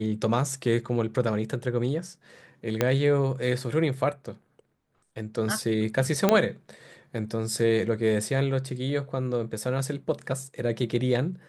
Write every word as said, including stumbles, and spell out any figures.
Y Tomás, que es como el protagonista, entre comillas, el gallo eh, sufrió un infarto. Ah, Entonces casi se muere. Entonces lo que decían los chiquillos cuando empezaron a hacer el podcast era que querían